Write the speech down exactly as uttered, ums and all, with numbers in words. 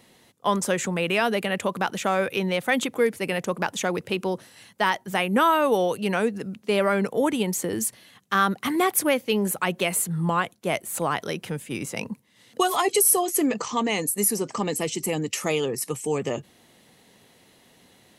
on social media. They're going to talk about the show in their friendship groups. They're going to talk about the show with people that they know or, you know, th- their own audiences. Um, and that's where things, I guess, might get slightly confusing. Well, I just saw some comments. This was the comments, I should say, on the trailers before the